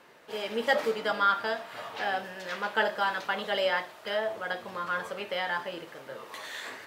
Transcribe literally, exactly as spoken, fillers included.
மிக துரிதமாக மக்களுக்கான பணிகளை ஆற்ற வடக்கு மாகாண சபை தயாராக இருக்கின்றது.